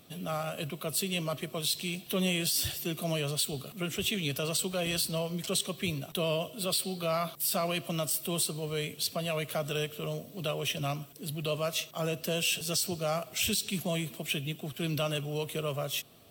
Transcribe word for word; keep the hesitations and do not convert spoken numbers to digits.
na edukacyjnej mapie Polski, to nie jest tylko moja zasługa. Wręcz przeciwnie, ta zasługa jest no, mikroskopijna. To zasługa całej ponad stuosobowej wspaniałej kadry, którą udało się nam zbudować, ale też zasługa wszystkich moich poprzedników, którym dane było kierować